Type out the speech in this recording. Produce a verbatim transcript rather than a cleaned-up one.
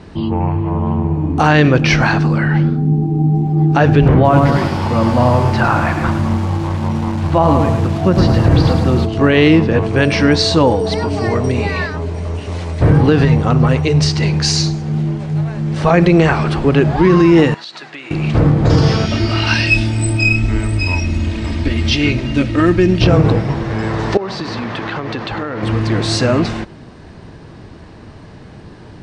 I'm a traveler. I've been wandering for a long time, following the footsteps of those brave, adventurous souls before me, living on my instincts, finding out what it really is to be alive. Beijing, the urban jungle, forces you to come to terms with yourself